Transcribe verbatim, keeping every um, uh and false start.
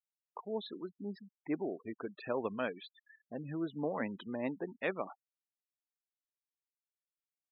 Of course it was Missus Dibble who could tell the most, and who was more in demand than ever.